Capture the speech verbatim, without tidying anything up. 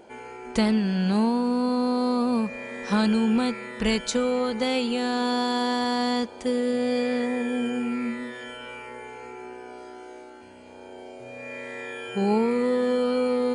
तन्नो हनुमत् प्रचोदयात्। ओ